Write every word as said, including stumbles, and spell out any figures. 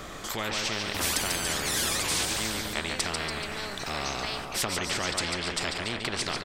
question anytime, anytime uh, somebody tries to use a technique and it's not